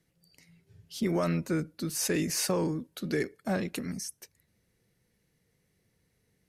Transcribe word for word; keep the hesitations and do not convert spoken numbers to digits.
He wanted to say so to the alchemist.